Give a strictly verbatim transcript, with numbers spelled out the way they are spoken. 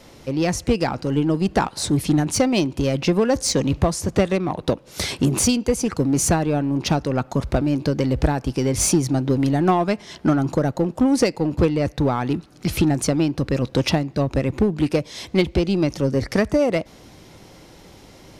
e gli ha spiegato le novità sui finanziamenti e agevolazioni post-terremoto. In sintesi, il commissario ha annunciato l'accorpamento delle pratiche del sisma duemilanove, non ancora concluse, con quelle attuali, il finanziamento per ottocento opere pubbliche nel perimetro del cratere